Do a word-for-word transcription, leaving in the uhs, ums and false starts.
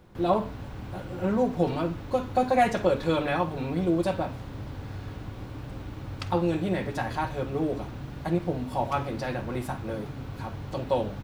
แล้วลูกผมก็ก็ใกล้จะเปิดเทอมแล้วผมไม่รู้จะแบบเอาเงินที่ไหนไปจ่ายค่าเทอมลูกอ่ะอันนี้ผมขอความเห็นใจจากบริษัทเลยครับตรงๆ